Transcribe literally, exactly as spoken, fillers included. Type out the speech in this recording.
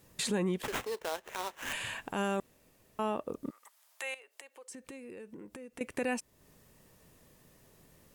myšlení, přesně tak. A, a, a ty, ty pocity, ty, ty, které